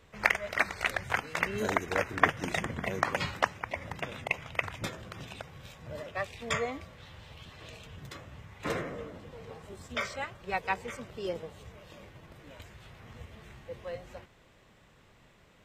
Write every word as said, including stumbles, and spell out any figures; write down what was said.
Acá sube su silla y acá hace sus piedras. Se pueden sacar.